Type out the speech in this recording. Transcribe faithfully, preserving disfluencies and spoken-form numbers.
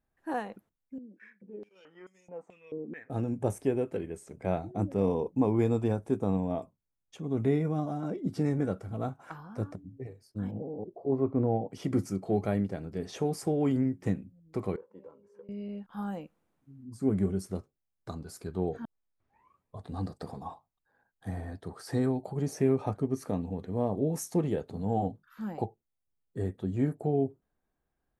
はい。うん。で、まあ、有名なそのね、あのバスキアだったりですとか、あうん。と、まあ、上野でやってたのは、ちょうど令和いちねんめだったかな、だっあたので、そあ、はい。の皇族の秘仏公開みたいので、正倉院展とかをやっていたんですよ。えー、はい。すごい行列だったんですけど、あと何だったかな。えっと、西洋、国立西洋博物館の方では、オーストリアとのはい。こ、えっと、友好